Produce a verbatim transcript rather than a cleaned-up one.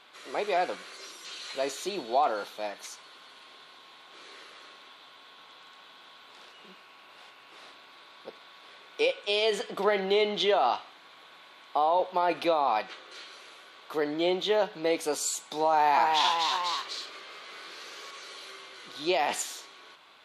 It might be item. Because I see water effects. But it is Greninja! Oh my god. Greninja makes a splash. Yes!